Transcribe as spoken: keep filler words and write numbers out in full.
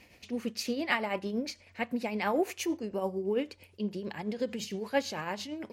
Stufe zehn allerdings hat mich ein Aufzug überholt, in dem andere Besucher saßen